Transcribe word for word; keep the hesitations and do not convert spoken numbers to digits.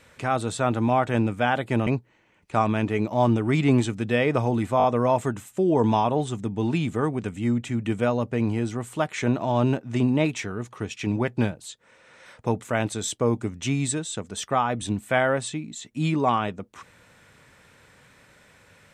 Casa Santa Marta in the Vatican. Commenting on the readings of the day, the Holy Father offered four models of the believer with a view to developing his reflection on the nature of Christian witness. Pope Francis spoke of Jesus, of the scribes and Pharisees, Eli the